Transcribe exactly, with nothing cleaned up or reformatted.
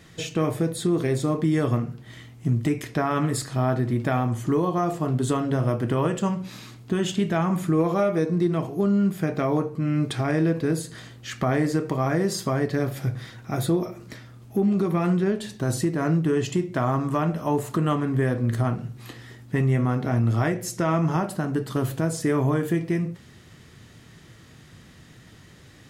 Stoffe zu resorbieren. Im Dickdarm ist gerade die Darmflora von besonderer Bedeutung. Durch die Darmflora werden die noch unverdauten Teile des Speisebreis weiter also umgewandelt, dass sie dann durch die Darmwand aufgenommen werden kann. Wenn jemand einen Reizdarm hat, dann betrifft das sehr häufig den